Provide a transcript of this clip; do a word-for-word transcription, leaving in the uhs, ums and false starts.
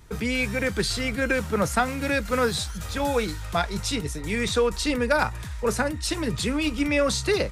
B グループ C グループのさんグループの上位、まあ、いちいですね、優勝チームがこのさんチームで順位決めをして